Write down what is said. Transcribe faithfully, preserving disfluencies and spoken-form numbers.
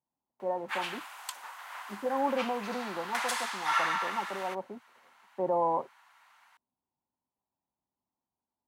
que era de zombies. Hicieron un remake gringo, no creo que es una cuarentena, creo algo así, pero